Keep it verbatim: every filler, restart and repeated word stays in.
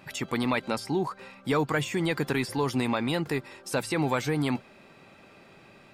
Хочу понимать на слух, я упрощу некоторые сложные моменты со всем уважением